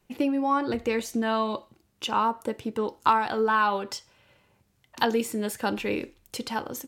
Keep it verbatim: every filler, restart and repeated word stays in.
we want. Like, there's no job that people are allowed, at least in this country, to tell us